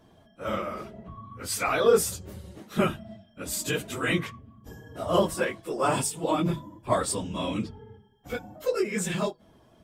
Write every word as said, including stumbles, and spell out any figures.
Uh, a stylist? A stiff drink? I'll take the last one, Parcel moaned. But please help